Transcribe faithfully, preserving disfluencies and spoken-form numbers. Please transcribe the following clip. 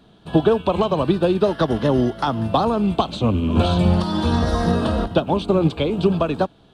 Pugueu parlar de la vida i del que vulgueu amb Alan Parsons. Demostra'ns que ets un veritable...